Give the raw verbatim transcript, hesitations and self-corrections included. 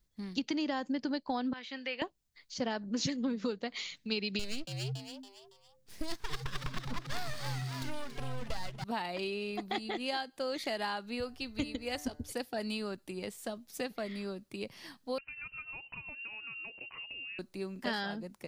हम्म। इतनी रात में तुम्हें कौन भाषण देगा? शराब शराबी बोलता है मेरी बीवी। ट्रू ट्रू डैड भाई। बीवियां तो शराबियों की बीवियां सबसे फनी होती है, सबसे फनी होती है वो होती है उनका हाँ। स्वागत कर